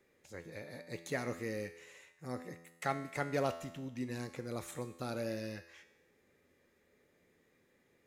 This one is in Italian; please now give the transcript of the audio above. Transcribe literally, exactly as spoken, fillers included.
Sai che È, è chiaro che, no, che cam- cambia l'attitudine anche nell'affrontare.